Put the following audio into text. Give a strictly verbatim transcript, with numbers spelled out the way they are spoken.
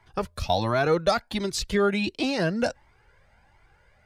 of Colorado Document Security and